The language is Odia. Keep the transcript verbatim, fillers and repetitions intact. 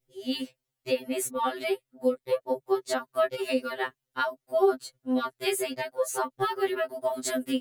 ଇ ଟେନିସ୍ ବଲରେ ଗୋଟେ ପୋକ ଚକଟି ହେଇଗଲା ଆଉ କୋଚ୍ ମତେ ସେଇଟାକୁ ସଫା କରିବାକୁ କହୁଛନ୍ତି।